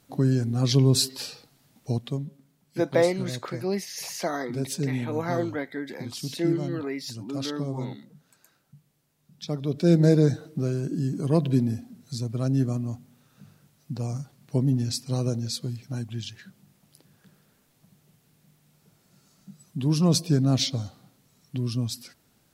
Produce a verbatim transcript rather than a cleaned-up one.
koji je, nažalost, potom The band was quickly signed to Hellhound Records and soon released Lunar Womb. Čak do te mere da je i rodbini zabranjivano da pominje stradanje svojih najbližih. Dužnost je naša dužnost